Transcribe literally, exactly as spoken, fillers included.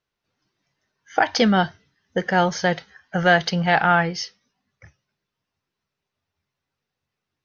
"Fatima," the girl said, averting her eyes.